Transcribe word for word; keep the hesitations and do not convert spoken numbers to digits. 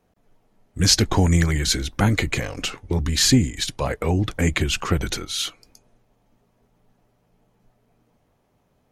Mister Cornelius's bank account will be seized by Old Acres creditors.